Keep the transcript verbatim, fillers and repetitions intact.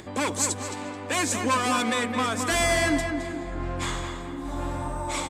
Post. This is where I made my stand.